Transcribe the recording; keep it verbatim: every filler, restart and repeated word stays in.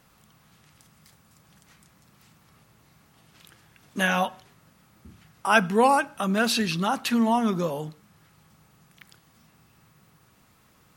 Now, I brought a message not too long ago